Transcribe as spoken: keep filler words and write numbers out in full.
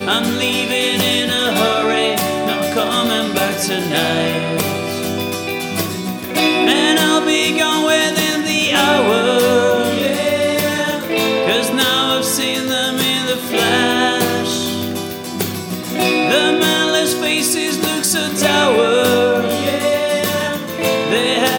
I'm leaving in a hurry, not coming back tonight. And I'll be gone within the hour, yeah, cause now I've seen them in the flash. The manless faces look so dour, yeah, they have